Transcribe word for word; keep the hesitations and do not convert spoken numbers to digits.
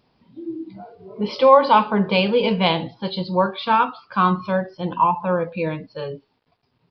The stores offer daily events such as workshops, concerts, and author appearances.